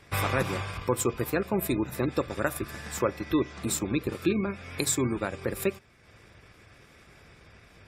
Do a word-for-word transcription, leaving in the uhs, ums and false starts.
Farraya, por su especial configuración topográfica, su altitud y su microclima, es un lugar perfecto